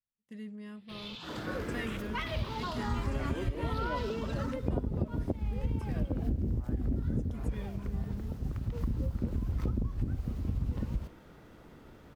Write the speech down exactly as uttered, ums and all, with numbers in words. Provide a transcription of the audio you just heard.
Trivia falan. Oraya gidiyoruz. Gitmiyorum.